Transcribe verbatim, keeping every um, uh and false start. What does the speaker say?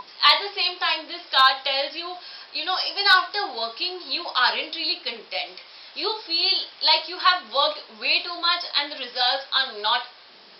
At the same time, this card tells you, you know, even after working, you aren't really content. You feel like you have worked way too much and the results are not